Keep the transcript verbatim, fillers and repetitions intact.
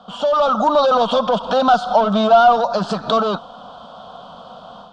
Solo algunos de los otros temas olvidados el sector